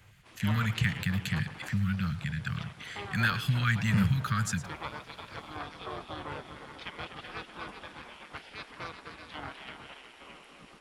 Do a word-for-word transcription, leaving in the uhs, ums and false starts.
If you want a cat, get a cat. If you want a dog, get a dog. And that whole idea, the whole concept.